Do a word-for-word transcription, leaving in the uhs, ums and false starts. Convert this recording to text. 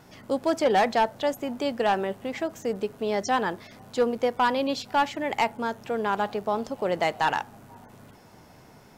উপজেলার যাত্রা সিদ্দিক গ্রামের কৃষক সিদ্দিক মিয়া জানান, জমিতে পানি নিষ্কাশনের একমাত্র নালাটি বন্ধ করে দেয় তারা।